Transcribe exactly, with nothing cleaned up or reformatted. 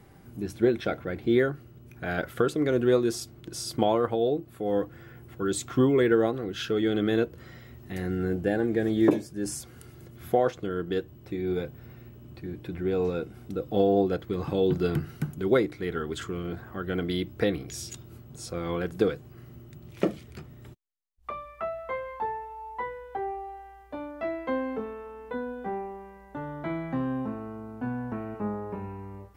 this drill chuck right here. Uh, first I'm going to drill this, this smaller hole for, for the screw later on. I will show you in a minute. And then I'm going to use this Forstner bit to, uh, to, to drill uh, the hole that will hold the, the weight later, which will, are going to be pennies. So let's do it.